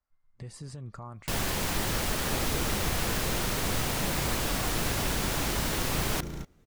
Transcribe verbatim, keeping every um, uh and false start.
This is in contrast.